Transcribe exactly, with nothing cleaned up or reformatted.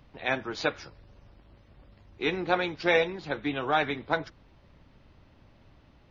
and reception. Incoming trains have been arriving punctually.